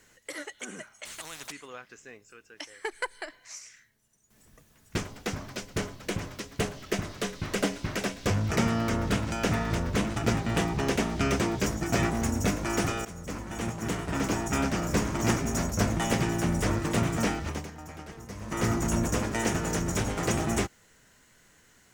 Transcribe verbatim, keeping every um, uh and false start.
Only the people who have to sing, so it's okay.